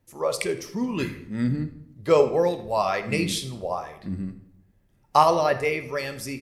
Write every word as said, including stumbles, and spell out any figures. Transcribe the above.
for us to truly mm-hmm. go worldwide, nationwide, mm-hmm. a la Dave Ramsey.